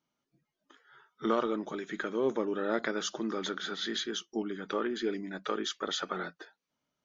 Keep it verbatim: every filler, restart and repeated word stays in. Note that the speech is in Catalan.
L'òrgan qualificador valorarà cadascun dels exercicis obligatoris i eliminatoris per separat.